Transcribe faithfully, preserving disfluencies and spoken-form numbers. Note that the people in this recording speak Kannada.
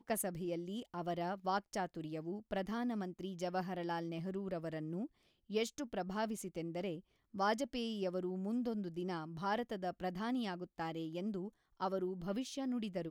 ಲೋಕಸಭೆಯಲ್ಲಿ ಅವರ ವಾಕ್ಚಾತುರ್ಯವು ಪ್ರಧಾನಮಂತ್ರಿ ಜವಾಹರಲಾಲ್ ನೆಹರೂರವರನ್ನು ಎಷ್ಟು ಪ್ರಭಾವಿಸಿತೆಂದರೆ, ವಾಜಪೇಯಿಯವರು ಮುಂದೊಂದು ದಿನ ಭಾರತದ ಪ್ರಧಾನಿಯಾಗುತ್ತಾರೆ ಎಂದು ಅವರು ಭವಿಷ್ಯ ನುಡಿದರು.